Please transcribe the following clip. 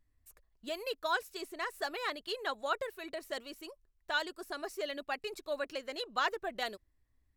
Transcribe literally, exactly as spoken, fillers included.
ఎన్ని కాల్స్ చేసినా సమయానికి నా వాటర్ ఫిల్టర్ సర్వీసింగ్ తాలూకు సమస్యలను పట్టించుకోవట్లేదని బాధపడ్డాను.